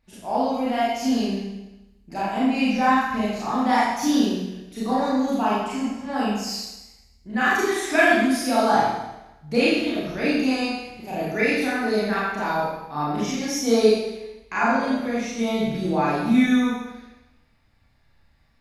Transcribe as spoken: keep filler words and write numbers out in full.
all over that team, got N B A draft picks on that team to go and lose by two points. Not to discredit U C L A. They played a great game. They've had a great tournament. They knocked out uh, Michigan State, Abilene Christian, B Y U.